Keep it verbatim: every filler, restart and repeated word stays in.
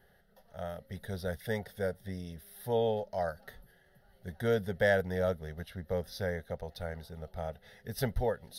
uh, because I think that the full arc, the good, the bad, and the ugly, which we both say a couple times in the pod, it's important.